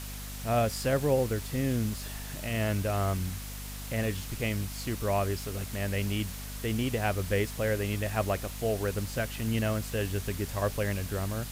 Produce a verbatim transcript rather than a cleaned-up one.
uh, several of their tunes, and um, and it just became super obvious that, like, man, they need they need to have a bass player. They need to have like a full rhythm section, you know, instead of just a guitar player and a drummer.